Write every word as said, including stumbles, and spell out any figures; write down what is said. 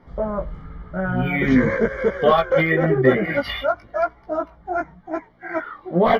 Uh, uh, you fucking bitch. What?